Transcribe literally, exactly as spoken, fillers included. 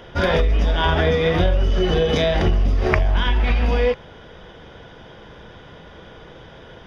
And I may never see it again. I can't wait.